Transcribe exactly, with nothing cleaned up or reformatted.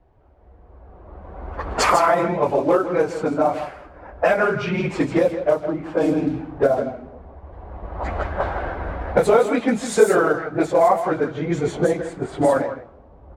time of alertness, enough energy to get everything done. And so as we consider this offer that Jesus makes this morning,